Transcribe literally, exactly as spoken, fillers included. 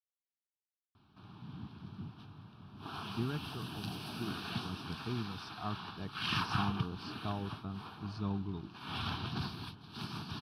Director of the school was the famous architect Samuel Skalpel Zoglou.